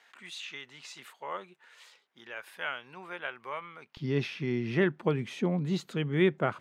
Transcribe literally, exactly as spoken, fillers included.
plus chez Dixie Frog. Il a fait un nouvel album qui est chez Gel Productions, distribué par